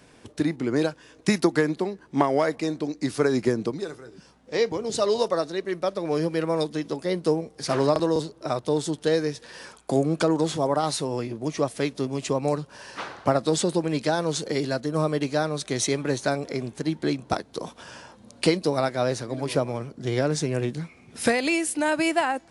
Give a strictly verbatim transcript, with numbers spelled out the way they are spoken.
Triple, mira, Tito Kenton, Maguay Kenton y Freddy Kenton. Mira, Freddy. Eh, bueno, un saludo para Triple Impacto, como dijo mi hermano Tito Kenton, saludándolos a todos ustedes con un caluroso abrazo y mucho afecto y mucho amor para todos esos dominicanos y latinos americanos que siempre están en Triple Impacto. Kenton a la cabeza, con mucho amor. Dígale, señorita. ¡Feliz Navidad!